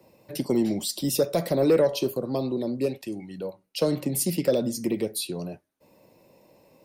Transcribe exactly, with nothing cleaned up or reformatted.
Come i muschi si attaccano alle rocce formando un ambiente umido, ciò intensifica la disgregazione.